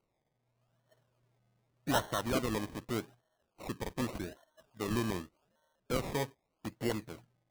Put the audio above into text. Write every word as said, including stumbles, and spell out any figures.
La tabla de longitud, superficie, volumen, peso y tiempo.